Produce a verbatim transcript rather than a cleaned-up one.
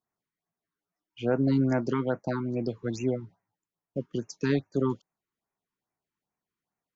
"Żadna inna droga tam nie dochodziła, oprócz tej, którą